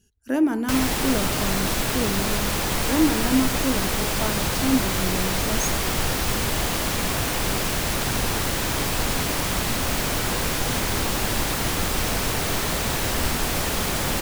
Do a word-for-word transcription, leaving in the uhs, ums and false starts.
Rema nama kula kwano kulu Rema nama kula kwakwano chama bulongo sasa